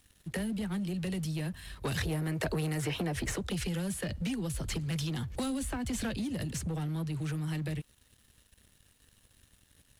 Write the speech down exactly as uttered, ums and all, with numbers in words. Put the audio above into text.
تابعا للبلدية وخياما تأوي نازحين في سوق فراس بوسط المدينة. ووسعت إسرائيل الأسبوع الماضي هجومها البري